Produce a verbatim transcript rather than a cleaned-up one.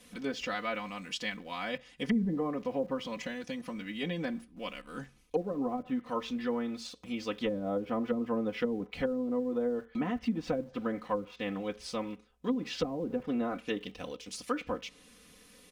this tribe, I don't understand why. If he's been going with the whole personal trainer thing from the beginning, then whatever. Over on Raw two, Carson joins. He's like, yeah, Jam Jam's running the show with Carolyn over there. Matthew decides to bring Carson with some really solid, definitely not fake intelligence. The first part's